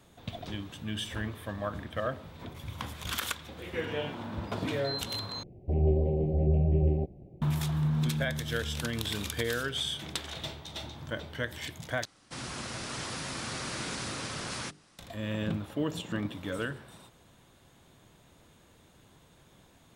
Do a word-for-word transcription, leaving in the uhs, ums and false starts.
New, new string from Martin Guitar. Take care, Jen. See ya. We package our strings in pairs. Pack, pack, pack and the fourth string together.